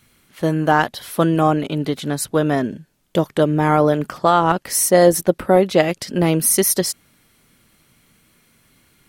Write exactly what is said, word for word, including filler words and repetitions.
than that for non-Indigenous women. Doctor Marilyn Clark says the project, named Sister